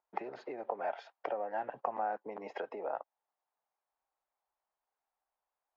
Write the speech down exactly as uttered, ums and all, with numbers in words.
i de comerç, treballant com a administrativa.